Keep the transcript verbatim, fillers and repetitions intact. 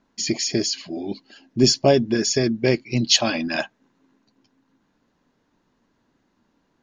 successful despite the setback in China.